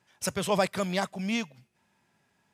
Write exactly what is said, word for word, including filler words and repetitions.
Essa pessoa vai caminhar comigo.